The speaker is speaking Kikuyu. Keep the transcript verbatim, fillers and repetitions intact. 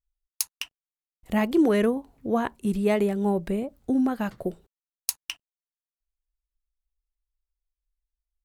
Rangi mwerũ wa iria rĩa ng'ombe umaga kũ?